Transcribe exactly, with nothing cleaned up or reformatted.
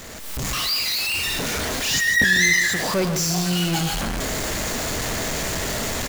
Шпиц, уходи.